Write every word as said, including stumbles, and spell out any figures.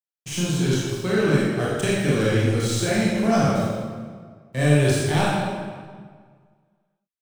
is clearly articulating the same premise, and it is at